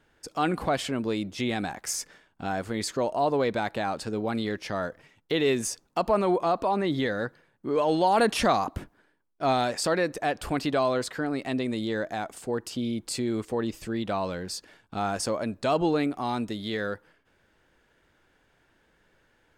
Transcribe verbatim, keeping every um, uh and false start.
It's unquestionably G M X. Uh, if we scroll all the way back out to the one-year chart, it is up on the up on the year. A lot of chop. Uh, started at twenty dollars, currently ending the year at forty-two dollars, forty-three dollars. Uh, so a doubling on the year.